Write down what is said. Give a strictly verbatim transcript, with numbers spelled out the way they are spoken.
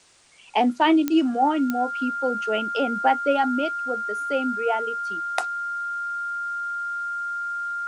And finally, more and more people join in, but they are met with the same reality.